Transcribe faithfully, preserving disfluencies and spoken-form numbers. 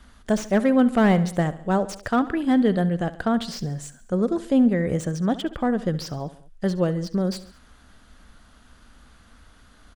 Thus everyone finds that, whilst comprehended under that consciousness, the little finger is as much a part of himself as what is most